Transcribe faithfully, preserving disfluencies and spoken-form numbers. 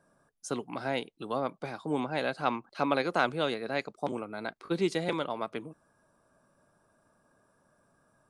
สรุปมาให้ หรือว่าแบบไปหาข้อมูลมาให้ แล้วทำ ทำอะไรก็ตามที่เราอยากจะได้กับข้อมูลเหล่านั้นน่ะ เพื่อที่จะให้มันออกมาเป็น บท